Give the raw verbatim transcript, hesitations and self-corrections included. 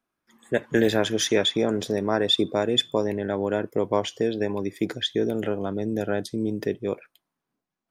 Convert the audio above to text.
Les associacions de mares i pares poden elaborar propostes de modificació del Reglament de Règim Interior.